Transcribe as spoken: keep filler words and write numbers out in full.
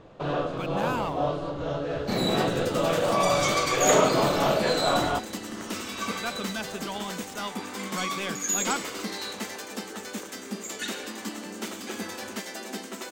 But now, that's a message all in itself right there. Like I'm.